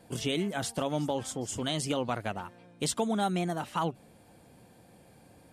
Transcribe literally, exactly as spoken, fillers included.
Urgell es troba amb el Solsonès i el Berguedà. És com una mena de falc